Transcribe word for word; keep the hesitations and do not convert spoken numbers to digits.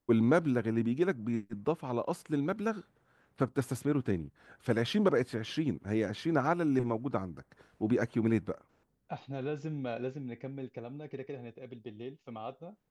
والمبلغ اللي بيجي لك بيتضاف على اصل المبلغ، فبتستثمره تاني. فال عشرين ما بقتش عشرين، هي عشرين على اللي موجود عندك، وبيأكيوميليت بقى. احنا لازم لازم نكمل كلامنا، كده كده هنتقابل بالليل في ميعادنا.